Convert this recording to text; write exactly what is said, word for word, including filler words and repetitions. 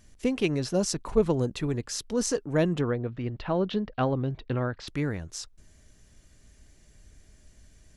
Thinking is thus equivalent to an explicit rendering of the intelligent element in our experience.